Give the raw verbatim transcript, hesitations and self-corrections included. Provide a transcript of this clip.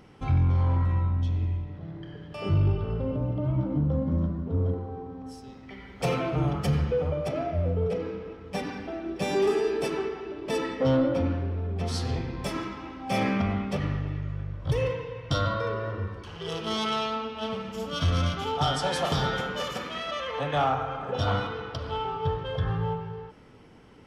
Venga, venga.